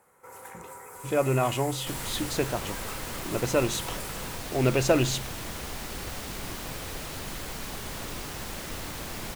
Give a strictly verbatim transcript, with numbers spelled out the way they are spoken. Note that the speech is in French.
Faire de l'argent sur, sur cet argent. On appelle ça le spread. On appelle ça le spread.